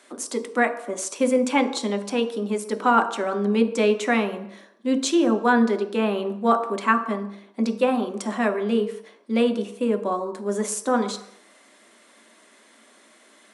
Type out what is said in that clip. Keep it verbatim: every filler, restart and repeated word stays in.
At breakfast, his intention of taking his departure on the midday train, Lucia wondered again what would happen, and again, to her relief, Lady Theobald was astonished.